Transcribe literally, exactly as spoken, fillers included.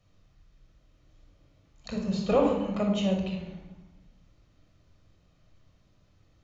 катастрофа на камчатке